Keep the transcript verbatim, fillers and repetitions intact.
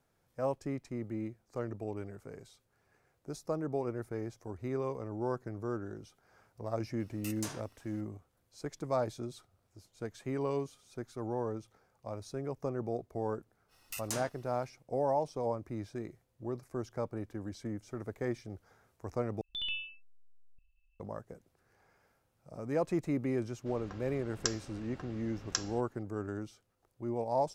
L T T B Thunderbolt interface. This Thunderbolt interface for Hilo and Aurora converters allows you to use up to six devices, six Hilos, six Auroras, on a single Thunderbolt port on Macintosh or also on P C. We're the first company to receive certification for Thunderbolt market. Uh, the L T T B is just one of many interfaces that you can use with Aurora converters. We will also